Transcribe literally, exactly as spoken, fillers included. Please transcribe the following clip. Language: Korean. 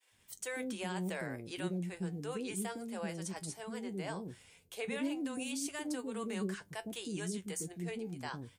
after the other 이런 표현도 일상대화에서 자주 사용하는데요. 개별 행동이 시간적으로 매우 가깝게 이어질 때 쓰는 표현입니다.